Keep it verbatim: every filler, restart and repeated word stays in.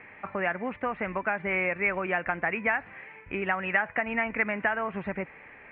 Bajo de arbustos, en bocas de riego y alcantarillas, y la unidad canina ha incrementado sus efectivos